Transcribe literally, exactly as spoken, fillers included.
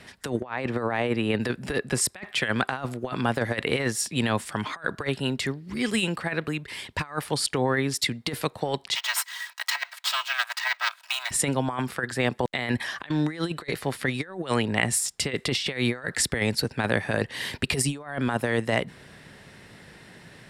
the wide variety and the, the, the spectrum of what motherhood is, you know, from heartbreaking to really incredibly powerful stories to difficult to just the type of children or the type of being a single mom, for example. And I'm really grateful for your willingness to, to share your experience with motherhood, because you are a mother that